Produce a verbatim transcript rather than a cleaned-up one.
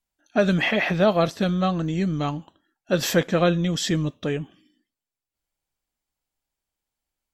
Ad mḥiḥdeɣ ɣer tama n yemma, ad fakeɣ allen-iw s imeṭṭi.